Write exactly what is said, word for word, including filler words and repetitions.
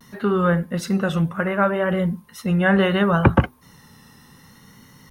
Adierazten duen ezintasun paregabearen seinale ere bada.